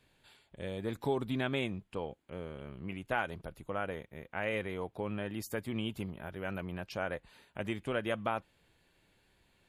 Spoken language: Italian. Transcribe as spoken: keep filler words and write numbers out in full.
eh, del coordinamento eh, militare, in particolare eh, aereo, con gli Stati Uniti, arrivando a minacciare addirittura di abbattere